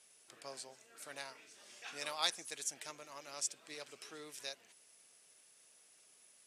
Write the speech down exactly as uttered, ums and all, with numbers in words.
proposal for now. You know, I think that it's incumbent on us to be able to prove that